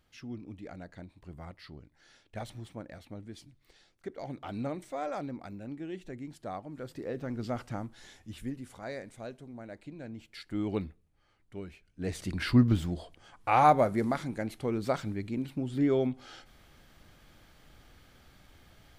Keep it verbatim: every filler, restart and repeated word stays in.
Schulen und die anerkannten Privatschulen. Das muss man erstmal wissen. Es gibt auch einen anderen Fall an einem anderen Gericht. Da ging es darum, dass die Eltern gesagt haben, ich will die freie Entfaltung meiner Kinder nicht stören durch lästigen Schulbesuch. Aber wir machen ganz tolle Sachen. Wir gehen ins Museum,